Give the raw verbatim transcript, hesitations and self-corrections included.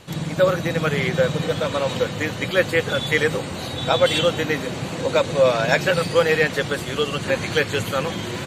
ఇంతవరకు దీన్ని మరి కొద్దిగా మనం డిక్లేర్ చేయలేదు కాబట్టి ఈరోజు దీన్ని ఒక యాక్సిడెంట్ ప్రోన్ ఏరియా అని చెప్పేసి ఈ రోజు నుంచి నేను డిక్లేర్ చేస్తున్నాను.